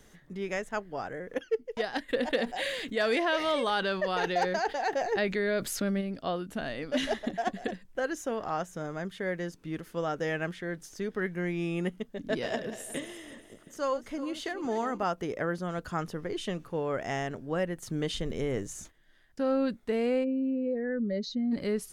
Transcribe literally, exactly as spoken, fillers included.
Do you guys have water? Yeah. Yeah, we have a lot of water. I grew up swimming all the time. That is so awesome. I'm sure it is beautiful out there, and I'm sure it's super green. Yes. So can you share more about the Arizona Conservation Corps and what its mission is? So their mission is